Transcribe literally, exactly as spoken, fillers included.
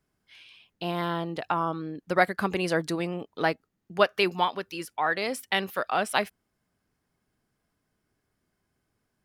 and um, the record companies are doing like what they want with these artists. And for us, I